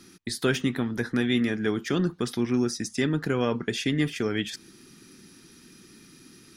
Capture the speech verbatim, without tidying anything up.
Источником вдохновения для ученых послужила система кровообращения в человеческом организме.